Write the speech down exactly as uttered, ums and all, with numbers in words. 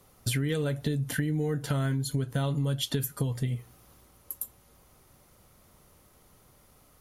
He was re-elected three more times without much difficulty.